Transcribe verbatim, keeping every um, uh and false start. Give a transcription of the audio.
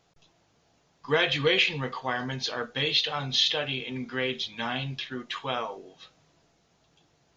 Graduation requirements are based on study in grades nine through twelve.